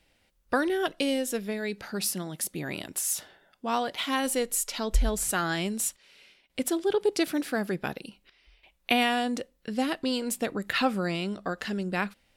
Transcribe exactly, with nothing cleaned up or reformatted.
Burnout is a very personal experience. While it has its telltale signs, it's a little bit different for everybody. And that means that recovering or coming back